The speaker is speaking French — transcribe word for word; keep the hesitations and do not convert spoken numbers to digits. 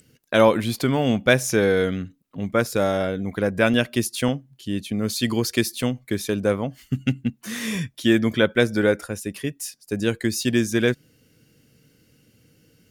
Alors justement, on passe, euh, on passe à, donc à la dernière question, qui est une aussi grosse question que celle d'avant, qui est donc la place de la trace écrite. C'est-à-dire que si les élèves